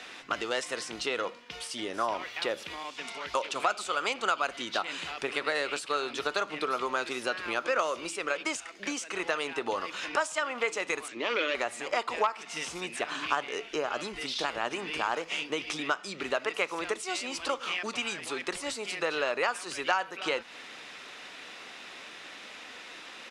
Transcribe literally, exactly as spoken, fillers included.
Ma devo essere sincero, sì e no. Cioè, oh, ci ho fatto solamente una partita, perché questo giocatore appunto non l'avevo mai utilizzato prima, però mi sembra dis discretamente buono. Passiamo invece ai terzini. Allora ragazzi, ecco qua che ci si inizia ad, eh, ad infiltrare, ad entrare nel clima ibrida, perché come terzino sinistro utilizzo il terzino sinistro del Real Sociedad, che è